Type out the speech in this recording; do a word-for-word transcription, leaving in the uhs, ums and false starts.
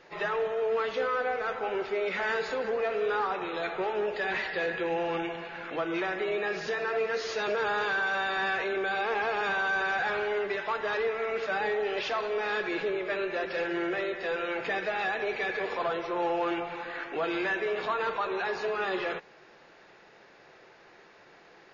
وجعل لكم فيها سبلا لعلكم تهتدون والذي نزل من السماء ماء بقدر فأنشرنا به بلدة ميتا كذلك تخرجون والذي خلق الأزواج